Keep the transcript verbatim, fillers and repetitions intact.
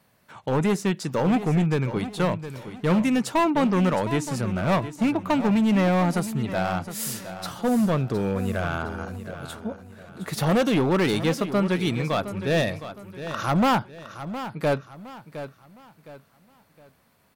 어디에 쓸지 너무 고민되는 거 있죠? 영디는 처음 번 돈을 어디에 쓰셨나요? 행복한 고민이네요 하셨습니다. 처음 번 돈이라 그 전에도 요거를 얘기했었던 적이 있는 것 같은데 아마 그러니까